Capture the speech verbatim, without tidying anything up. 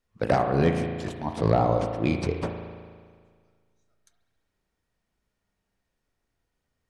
but our religion does not allow us to eat it.